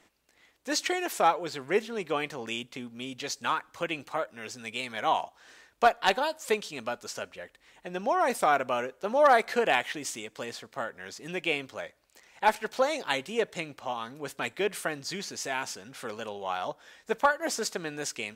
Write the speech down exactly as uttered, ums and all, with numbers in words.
This train of thought was originally going to lead to me just not putting partners in the game at all, but I got thinking about the subject, and the more I thought about it, the more I could actually see a place for partners in the gameplay. After playing Idea Ping Pong with my good friend Zeus Assassin for a little while, the partner system in this game